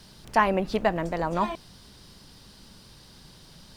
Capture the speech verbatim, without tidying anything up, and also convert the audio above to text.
ใจมันคิดแบบนั้นไปแล้วเนาะ